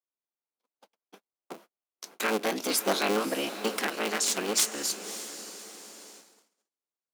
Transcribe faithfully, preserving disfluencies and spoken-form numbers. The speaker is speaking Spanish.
Cantantes de renombre y carreras solistas.